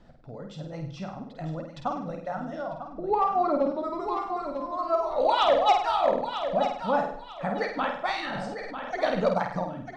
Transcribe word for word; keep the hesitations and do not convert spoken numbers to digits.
porch, and they jumped and went tumbling down the hill. Whoa! Whoa! Oh no! What? What? I ripped my pants! I ripped my. I gotta go back home.